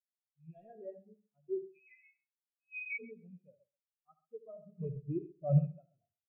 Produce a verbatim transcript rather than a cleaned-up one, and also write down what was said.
न्यायालयाने आदेश दिल्यानंतर आक्षेपार्ह मध्ये काढून टाकला.